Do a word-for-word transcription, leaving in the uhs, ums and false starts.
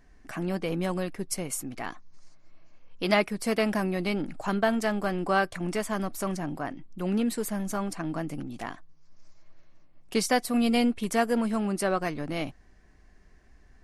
강요 네 명을 교체했습니다. 이날 교체된 강요는 관방장관과 경제산업성 장관, 농림수산성 장관 등입니다. 기시다 총리는 비자금 의혹 문제와 관련해